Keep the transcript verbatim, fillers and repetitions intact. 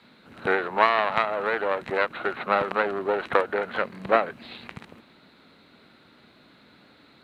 There's a mile-high radar gap, so it's not maybe we better start doing something about it.